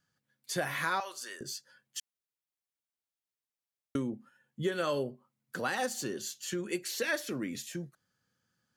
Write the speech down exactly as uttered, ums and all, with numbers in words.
to houses, to, you know, glasses, to accessories, to